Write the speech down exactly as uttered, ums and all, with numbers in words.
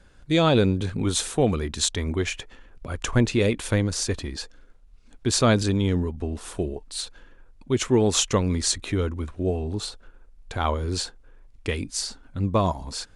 The island was formerly distinguished by twenty-eight famous cities, besides innumerable forts, which were all strongly secured with walls, towers, gates, and bars.